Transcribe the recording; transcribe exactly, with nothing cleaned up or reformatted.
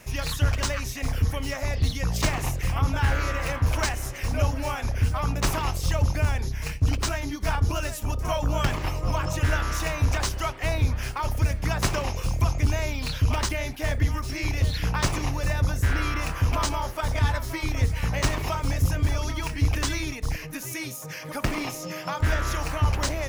Your circulation from your head to your chest. I'm not here to impress no one. I'm the top shogun. You claim you got bullets, we'll throw one. Watch your luck change. I struck aim out for the gusto. Fuck a name. My game can't be repeated. I do whatever's needed. My mouth, I gotta feed it. And if I miss a meal, you'll be deleted. Deceased, capiche. I bet you'll comprehend.